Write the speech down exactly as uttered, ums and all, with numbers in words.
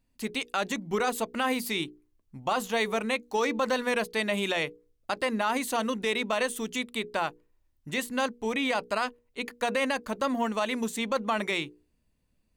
ਸਥਿਤੀ ਅੱਜ ਇੱਕ ਬੁਰਾ ਸੁਪਨਾ ਹੀ ਸੀ। ਬੱਸ ਡਰਾਈਵਰ ਨੇ ਕੋਈ ਬਦਲਵੇਂ ਰਸਤੇ ਨਹੀਂ ਲਏ ਅਤੇ ਨਾ ਹੀ ਸਾਨੂੰ ਦੇਰੀ ਬਾਰੇ ਸੂਚਿਤ ਕੀਤਾ, ਜਿਸ ਨਾਲ ਪੂਰੀ ਯਾਤਰਾ ਇੱਕ ਕਦੇ ਨਾ ਖ਼ਤਮ ਹੋਣ ਵਾਲੀ ਮੁਸੀਬਤ ਬਣ ਗਈ।